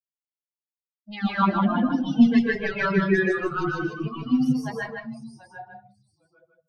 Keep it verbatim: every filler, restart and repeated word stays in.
Now, please trigger your select